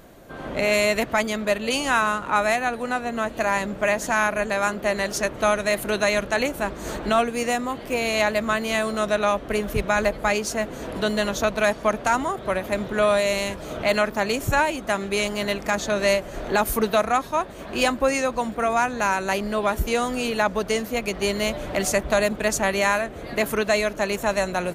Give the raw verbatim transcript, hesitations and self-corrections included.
eh, de España en Berlín a, a ver algunas de nuestras empresas relevantes en el sector de frutas y hortalizas. No olvidemos que Alemania es uno de los principales países donde nosotros exportamos, por ejemplo eh, en hortalizas y también en el caso de los frutos rojos, y han podido comprobar la, la innovación y la potencia que tiene el sector empresarial de frutas y hortalizas de Andalucía.